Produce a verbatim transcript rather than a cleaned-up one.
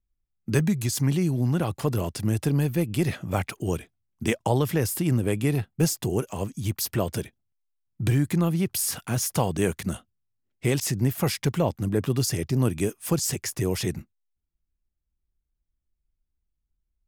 Det bygges millioner av kvadratmeter med vegger hvert år. De aller fleste innevegger består av gipsplater. Bruken av gips er stadig økende, helt siden de første platene ble produsert i Norge for seksti år siden.